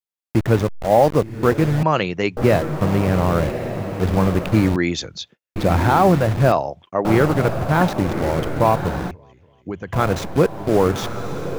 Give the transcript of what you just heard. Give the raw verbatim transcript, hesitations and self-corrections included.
because of all the friggin' money they get from the N R A is one of the key reasons. So how in the hell are we ever going to pass these laws properly with the kind of split force